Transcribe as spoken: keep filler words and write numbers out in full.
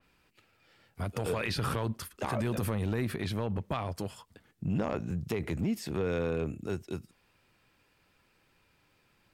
Maar toch wel is een groot uh, gedeelte nou, van je leven is wel bepaald, toch? Nou, ik denk het niet. Uh, het, het,